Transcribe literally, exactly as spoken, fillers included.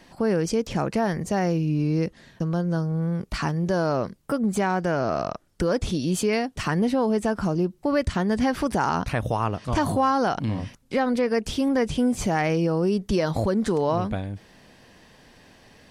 会有一些挑战，在于怎么能弹得更加的得体一些。弹的时候我会在考虑会不会弹得太复杂，太花了太花了、哦嗯、让这个听的听起来有一点浑浊。